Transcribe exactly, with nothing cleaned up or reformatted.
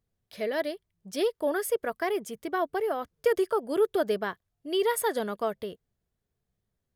ଖେଳରେ ଯେ କୌଣସି ପ୍ରକାରେ ଜିତିବା ଉପରେ ଅତ୍ୟଧିକ ଗୁରୁତ୍ୱ ଦେବା ନିରାଶାଜନକ ଅଟେ।